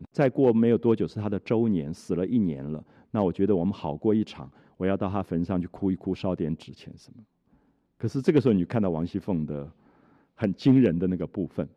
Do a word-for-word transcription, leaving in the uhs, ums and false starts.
再过没有多久是他的周年，死了一年了。那我觉得我们好过一场，我要到他坟上去哭一哭，烧点纸钱什么。可是这个时候你看到王熙凤的很惊人的那个部分